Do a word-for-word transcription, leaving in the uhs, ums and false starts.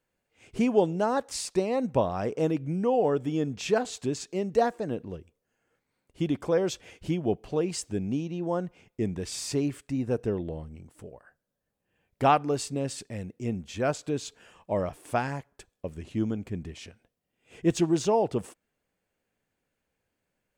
He will not stand by and ignore the injustice indefinitely. He declares he will place the needy one in the safety that they're longing for. Godlessness and injustice are a fact of the human condition. It's a result of